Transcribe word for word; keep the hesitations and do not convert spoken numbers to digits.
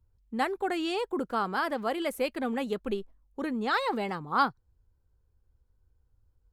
நன்கொடையே குடுக்காம அத வரில சேக்கணும்னா எப்படி? ஒரு நியாயம் வேணாமா?